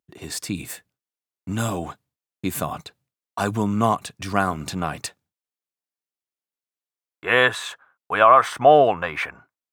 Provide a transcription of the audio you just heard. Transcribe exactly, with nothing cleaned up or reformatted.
his teeth. No, he thought. I will not drown tonight. Yes, we are a small nation,